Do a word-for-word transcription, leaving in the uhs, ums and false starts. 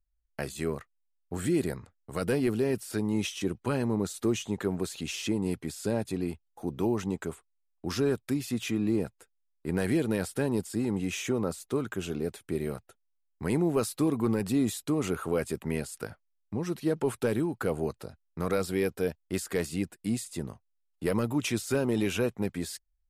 озер. Уверен, вода является неисчерпаемым источником восхищения писателей, художников уже тысячи лет, и, наверное, останется им еще на столько же лет вперед. Моему восторгу, надеюсь, тоже хватит места. Может, я повторю кого-то, но разве это исказит истину? Я могу часами лежать на песке